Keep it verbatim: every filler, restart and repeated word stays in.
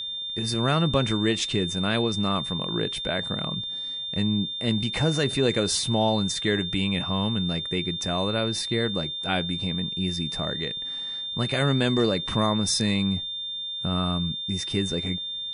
it was around a bunch of rich kids, and I was not from a rich background. And and because I feel like I was small and scared of being at home, and like they could tell that I was scared, like I became an easy target. Like I remember like promising um, these kids like a